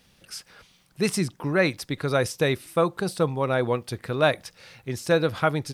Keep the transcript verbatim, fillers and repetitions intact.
This is great because I stay focused on what I want to collect instead of having to